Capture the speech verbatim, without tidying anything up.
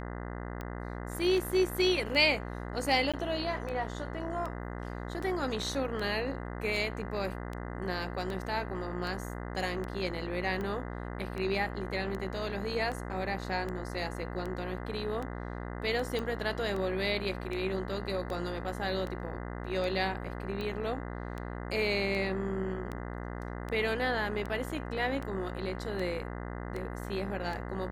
Sí, sí, sí, re. O sea, el otro día, mira, yo tengo yo tengo mi journal que tipo, nada, cuando estaba como más tranqui en el verano, escribía literalmente todos los días. Ahora ya no sé hace cuánto no escribo, pero siempre trato de volver y escribir un toque, o cuando me pasa algo tipo piola, escribirlo. Eh, pero nada, me parece clave como el hecho de, de sí, es verdad, como